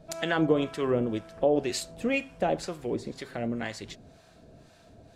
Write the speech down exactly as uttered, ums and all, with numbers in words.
And I'm going to run with all these three types of voicing to harmonize it.